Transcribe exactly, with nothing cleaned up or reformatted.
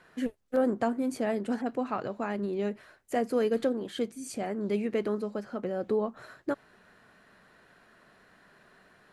就是说你当天起来你状态不好的话，你就在做一个正经事之前，你的预备动作会特别的多。